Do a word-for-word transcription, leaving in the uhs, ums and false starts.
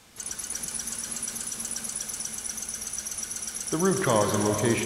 The root cause and location